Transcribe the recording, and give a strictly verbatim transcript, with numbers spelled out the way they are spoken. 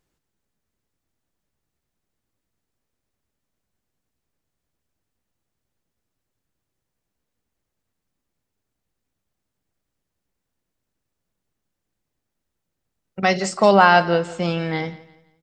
Mais descolado, assim, né?